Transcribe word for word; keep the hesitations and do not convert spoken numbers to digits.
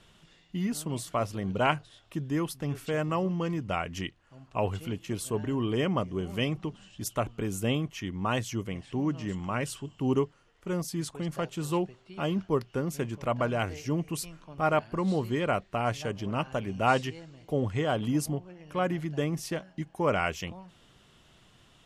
E isso nos faz lembrar que Deus tem fé na humanidade. Ao refletir sobre o lema do evento, estar presente, mais juventude, mais futuro, Francisco enfatizou a importância de trabalhar juntos para promover a taxa de natalidade com realismo, clarividência e coragem.